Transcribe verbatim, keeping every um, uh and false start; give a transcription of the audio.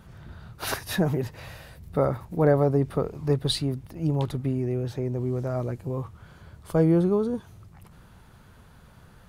I mean, but whatever they put, they perceived emo to be, they were saying that we were there like about five years ago, was it?